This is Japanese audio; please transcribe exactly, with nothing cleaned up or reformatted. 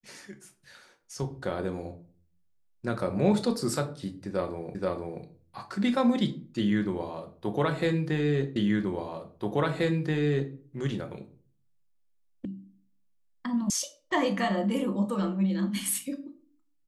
そっか、でも、なんかもう一つさっき言ってたあの、言ってたあの、あくびが無理っていうのは、どこら辺で、っていうのは、どこら辺で無理なの？あの、身体から出る音が無理なんですよ。